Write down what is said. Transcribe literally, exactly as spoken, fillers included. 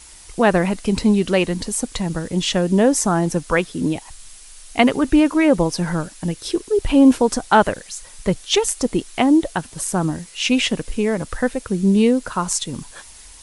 Weather had continued late into September and showed no signs of breaking yet, and it would be agreeable to her and acutely painful to others that just at the end of the summer she should appear in a perfectly new costume,